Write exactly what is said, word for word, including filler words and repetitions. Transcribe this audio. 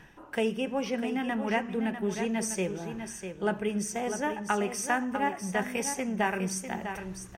caigué bojament enamorat d'una cosina seva, la princesa Alexandra de Hessen-Darmstadt.